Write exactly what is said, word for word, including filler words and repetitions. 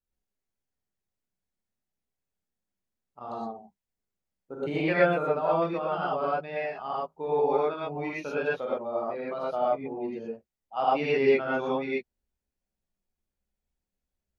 हाँ, तो ठीक है, मैं चलता हूँ अभी, तो ना बाद में आपको और मैं मूवी सजेस्ट करूंगा, मेरे पास काफी मूवीज है, आप ये देखना जो भी।